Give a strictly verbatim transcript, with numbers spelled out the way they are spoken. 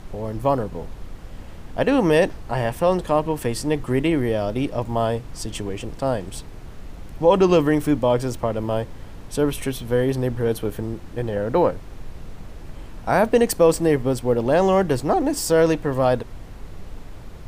or invulnerable. I do admit I have felt uncomfortable facing the gritty reality of my situation at times. While delivering food boxes as part of my service trips to various neighborhoods within a narrow door, I have been exposed to neighborhoods where the landlord does not necessarily provide